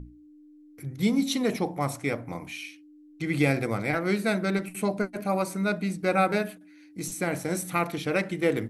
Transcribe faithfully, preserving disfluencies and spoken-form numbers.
din için de çok baskı yapmamış gibi geldi bana. Yani o yüzden böyle bir sohbet havasında biz beraber isterseniz tartışarak gidelim.